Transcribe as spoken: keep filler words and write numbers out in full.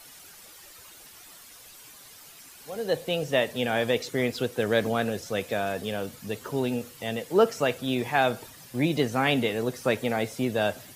One of the things that, you know, I've experienced with the red one was like, uh, you know, the cooling, and it looks like you have redesigned it. It looks like, you know, I see the